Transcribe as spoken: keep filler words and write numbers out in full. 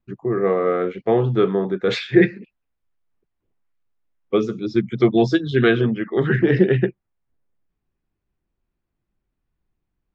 Du coup, genre, euh, j'ai pas envie de m'en détacher. Bon, c'est c'est plutôt bon signe, j'imagine, du coup.